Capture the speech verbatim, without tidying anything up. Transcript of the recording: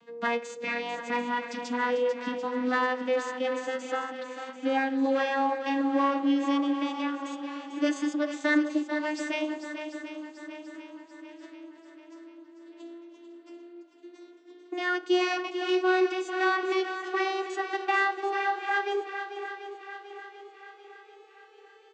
My experience, I have to tell you, people love their skin so soft. They are loyal and won't use anything else. This is what some people are saying. Now again, anyone does not make claims of the bath oil having